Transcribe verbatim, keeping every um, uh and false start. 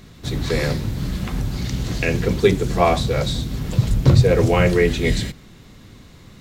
exam and complete the process. He's had a wide-ranging experience.